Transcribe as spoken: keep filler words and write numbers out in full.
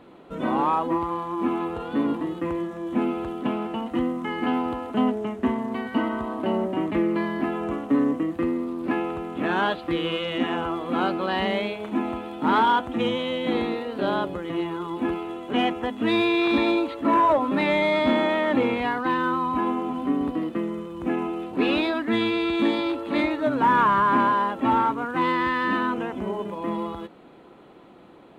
Just fill a glass up to the brim. Let the drinks go merrily around. We'll drink to the life of a rounder poor boy.